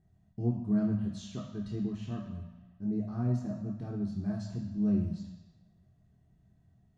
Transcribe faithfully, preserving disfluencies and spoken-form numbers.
Old Grammont had struck the table sharply, and the eyes that looked out of his mask had blazed.